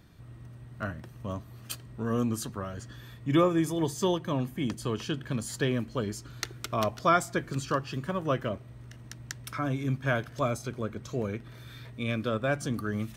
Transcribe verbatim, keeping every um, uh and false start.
Alright, well, ruined the surprise. You do have these little silicone feet, so it should kind of stay in place. Uh, plastic construction, kind of like a high impact plastic, like a toy. And uh, that's in green.